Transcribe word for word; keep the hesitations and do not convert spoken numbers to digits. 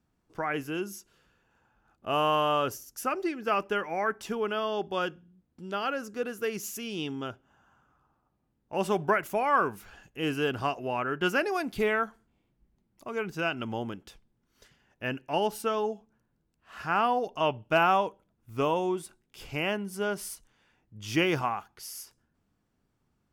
prizes. Uh, some teams out there are two and oh, but not as good as they seem. Also, Brett Favre is in hot water. Does anyone care? I'll get into that in a moment. And also, how about those Kansas Jayhawks?